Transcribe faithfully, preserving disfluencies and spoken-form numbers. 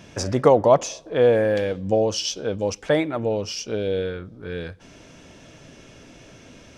Altså det går godt. Øh, vores, øh, vores plan og vores, øh, øh,